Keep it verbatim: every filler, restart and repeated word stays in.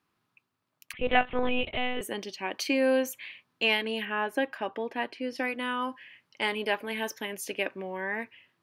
He definitely is into tattoos, and he has a couple tattoos right now, and he definitely has plans to get more.